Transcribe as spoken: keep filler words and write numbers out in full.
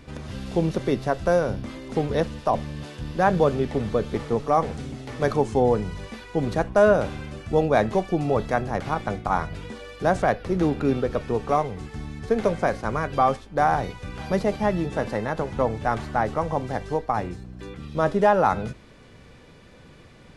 คุมสปีดชัตเตอร์คุม f-stop ด้านบนมีปุ่มเปิดปิดตัวกล้องไมโครโฟนปุ่มชัตเตอร์วงแหวนควบคุมโหมดการถ่ายภาพต่างๆและแฟลชที่ดูกลืนไปกับตัวกล้องซึ่งตรงแฟลชสามารถบัลช์ได้ไม่ใช่แค่ยิงแฟลชใส่หน้าตรงๆตามสไตล์กล้องคอมแพคทั่วไปมาที่ด้านหลัง